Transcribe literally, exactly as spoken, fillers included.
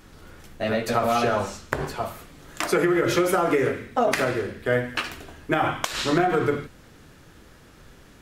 They make tough shells. Tough. So here we go. Show us the alligator. Oh. Show us the alligator. Okay. Now remember the